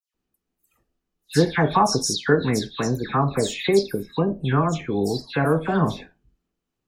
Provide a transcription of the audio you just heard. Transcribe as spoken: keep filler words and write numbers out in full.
This hypothesis certainly explains the complex shapes of flint nodules that are found.